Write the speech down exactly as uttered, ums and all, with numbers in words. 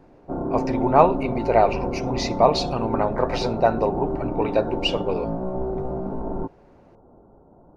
El tribunal invitarà els grups municipals a nomenar un representant del grup en qualitat d'observador.